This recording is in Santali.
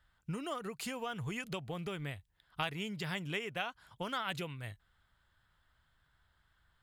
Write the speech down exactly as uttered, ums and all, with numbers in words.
ᱱᱩᱱᱟᱹᱜ ᱨᱩᱠᱷᱤᱭᱟᱹᱣᱟᱱ ᱦᱩᱭᱩᱜ ᱫᱚ ᱵᱚᱱᱫᱚᱭ ᱢᱮ ᱟᱨ ᱤᱧ ᱡᱟᱦᱟᱸᱧ ᱞᱟᱹᱭ ᱮᱫᱟ ᱚᱱᱟ ᱟᱸᱡᱚᱢ ᱢᱮ ᱾